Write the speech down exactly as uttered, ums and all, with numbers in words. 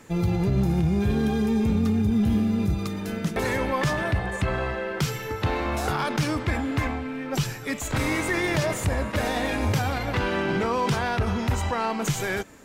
I do believe it's easier said than done, no matter whose promises.